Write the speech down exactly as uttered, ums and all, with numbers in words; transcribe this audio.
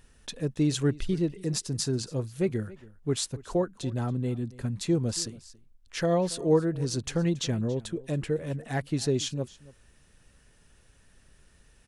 at these repeated instances of vigor which the court denominated contumacy. Charles ordered his attorney general to enter an accusation of